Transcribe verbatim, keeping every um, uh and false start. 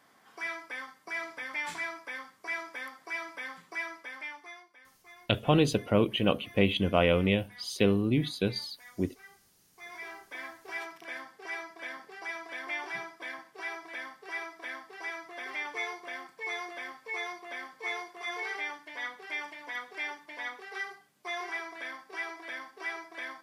Upon his approach and occupation of Ionia, Seleucus withdrew